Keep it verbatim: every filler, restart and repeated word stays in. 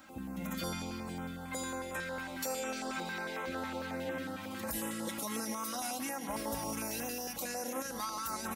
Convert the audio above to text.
E con le mani amore per le mani